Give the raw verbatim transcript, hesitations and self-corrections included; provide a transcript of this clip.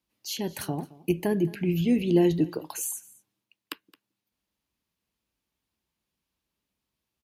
Chiatra est un des plus vieux villages de Corse.